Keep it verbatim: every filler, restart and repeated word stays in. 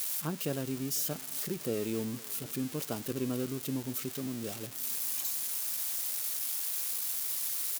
anche alla rivista Criterium, la più importante prima dell'ultimo conflitto mondiale.